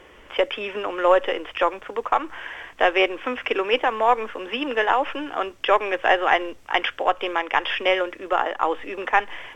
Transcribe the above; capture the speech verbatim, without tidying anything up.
Initiativen, um Leute ins Joggen zu bekommen. Da werden fünf Kilometer morgens um sieben gelaufen und Joggen ist also ein, ein Sport, den man ganz schnell und überall ausüben kann.